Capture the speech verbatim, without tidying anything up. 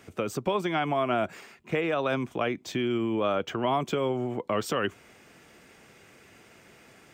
Supposing I'm on a K L M flight to uh, Toronto, or sorry,